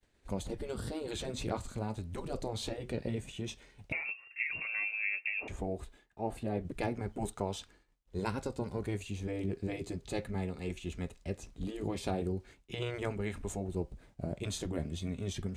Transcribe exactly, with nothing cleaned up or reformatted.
Heb je nog geen recensie achtergelaten, doe dat dan zeker eventjes. Als je volgt of jij bekijkt mijn podcast, laat dat dan ook eventjes weten. Tag mij dan eventjes met at Leroy Seidel in jouw bericht bijvoorbeeld op uh, Instagram. Dus in de Instagram